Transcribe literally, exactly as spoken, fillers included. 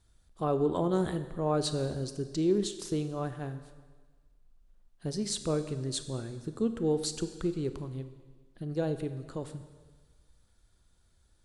I will honour and prize her as the dearest thing I have." As he spoke in this way, the good dwarfs took pity upon him and gave him the coffin.